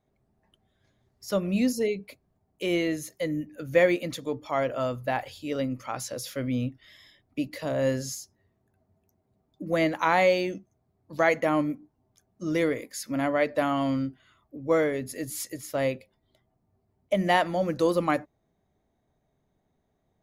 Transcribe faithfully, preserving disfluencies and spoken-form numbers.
So music is an, a very integral part of that healing process for me, because when I write down lyrics, when I write down words, it's it's like in that moment, those are my